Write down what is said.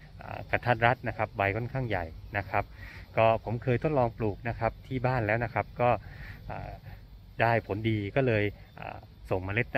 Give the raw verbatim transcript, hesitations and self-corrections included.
กระทัดรัดนะครับใบค่อนข้างใหญ่นะครับก็ผมเคยทดลองปลูกนะครับที่บ้านแล้วนะครับก็ได้ผลดีก็เลยส่งเมล็ด